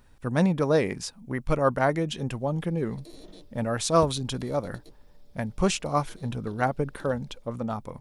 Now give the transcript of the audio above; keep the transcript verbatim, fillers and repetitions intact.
For many delays, we put our baggage into one canoe, and ourselves into the other, and pushed off into the rapid current of the Napo.